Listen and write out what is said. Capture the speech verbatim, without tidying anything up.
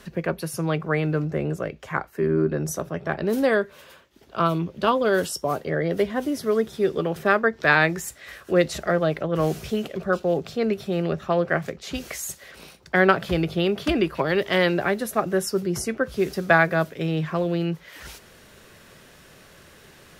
to pick up just some like random things like cat food and stuff like that. And in their um, dollar spot area, they had these really cute little fabric bags, which are like a little pink and purple candy cane with holographic cheeks. Or not candy cane, candy corn. And I just thought this would be super cute to bag up a Halloween